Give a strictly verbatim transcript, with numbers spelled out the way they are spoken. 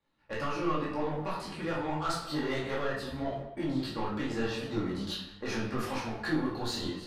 est un jeu indépendant particulièrement inspiré et relativement unique dans le paysage vidéoludique, et je ne peux franchement que vous le conseiller.